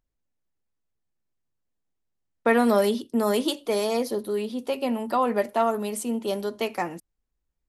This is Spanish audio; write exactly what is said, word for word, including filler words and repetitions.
Pero no, di- no dijiste eso, tú dijiste que nunca volverte a dormir sintiéndote cansado.